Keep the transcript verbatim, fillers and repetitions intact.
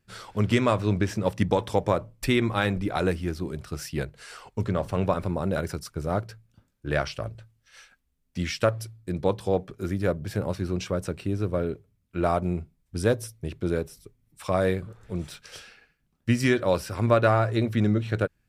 und gehen mal so ein bisschen auf die Bottropper-Themen ein, die alle hier so interessieren. Und genau, fangen wir einfach mal an. Der Alex hat es gesagt, Leerstand. Die Stadt in Bottrop sieht ja ein bisschen aus wie so ein Schweizer Käse, weil Laden besetzt, nicht besetzt, frei. Und wie sieht es aus? Haben wir da irgendwie eine Möglichkeit,